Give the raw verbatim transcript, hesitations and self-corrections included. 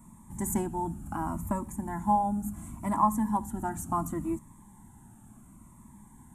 disabled uh, folks in their homes, and it also helps with our sponsored youth.